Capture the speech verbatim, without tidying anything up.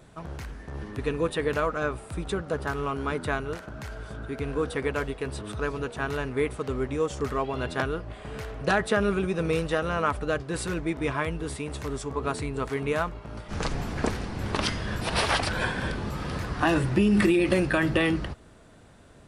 You can go check it out. I have featured the channel on my channel. You can go check it out. You can subscribe on the channel and wait for the videos to drop on the channel. That channel will be the main channel, and after that this will be behind the scenes for the supercar scenes of India. I have been creating content